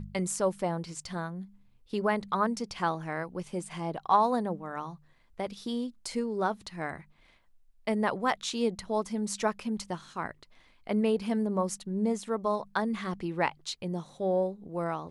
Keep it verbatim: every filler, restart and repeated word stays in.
and so found his tongue, he went on to tell her, with his head all in a whirl, that he, too, loved her, and that what she had told him struck him to the heart and made him the most miserable, unhappy wretch in the whole world.